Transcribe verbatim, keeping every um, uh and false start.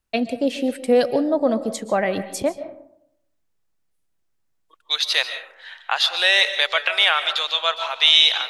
Bank থেকে shift হয়ে অন্য কোনো কিছু করার ইচ্ছে? কোশ্চেন। আসলে ব্যাপারটা নিয়ে আমি যতবার ভাবি